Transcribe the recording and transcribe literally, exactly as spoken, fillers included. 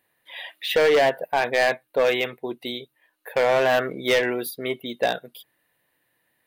شاید اگر دایم بودی کارم یه روز میدیدم.